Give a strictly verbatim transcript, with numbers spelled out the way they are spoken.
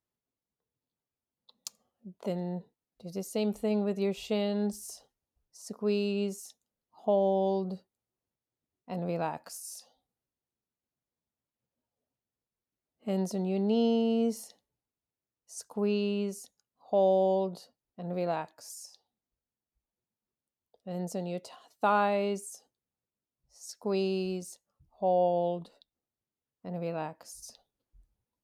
Then do the same thing with your shins. Squeeze, hold, and relax. Hands on your knees. Squeeze, hold, and relax. Hands on your t- thighs. Squeeze, hold, and relax.